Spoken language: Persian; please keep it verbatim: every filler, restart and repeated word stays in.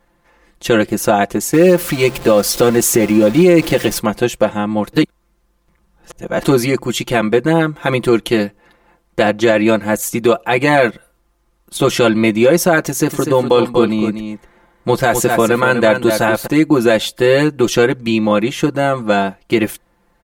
چرا که ساعت صفر یک داستان سریالیه که قسمتاش به هم مرده. و توضیح کوچیکم بدم، همینطور که در جریان هستید و اگر سوشال مدیای ساعت صفر رو دنبال کنید، متاسفانه من در دو سه هفته گذشته دچار بیماری شدم و گرفت